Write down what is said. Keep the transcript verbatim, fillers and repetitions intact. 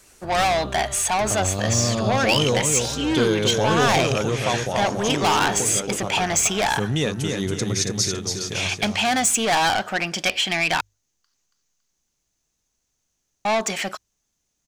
world that sells us this story, this huge lie that weight loss is a panacea. And panacea, according to dictionary dot com, all difficult